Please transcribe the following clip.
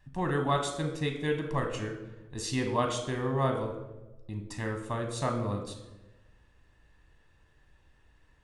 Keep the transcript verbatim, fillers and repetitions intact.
The porter watched them take their departure as he had watched their arrival, in terrified somnolence.